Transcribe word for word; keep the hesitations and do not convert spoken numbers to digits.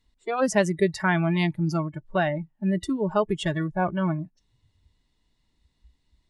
She always has a good time when Nan comes over to play, and the two will help each other without knowing it.